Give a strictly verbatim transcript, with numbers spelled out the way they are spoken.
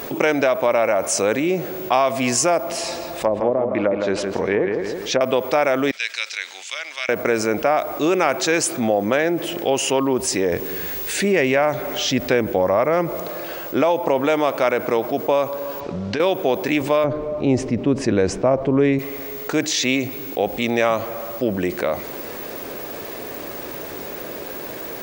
Suprem de Apărare a Țării a avizat favorabil acest proiect și adoptarea lui de către Guvern va reprezenta în acest moment o soluție, fie ea și temporară, la o problemă care preocupă deopotrivă instituțiile statului, cât și opinia publică.